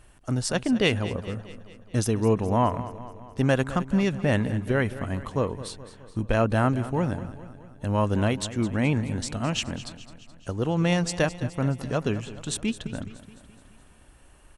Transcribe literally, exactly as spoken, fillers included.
On the second day, however, as they rode along, they met a company of men in very fine clothes, who bowed down before them. And while the knights drew rein in astonishment, a little man stepped in front of the others to speak to them.